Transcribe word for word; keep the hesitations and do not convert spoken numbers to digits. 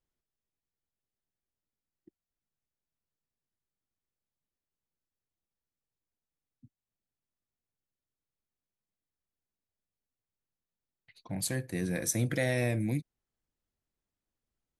Com certeza. É, sempre é muito.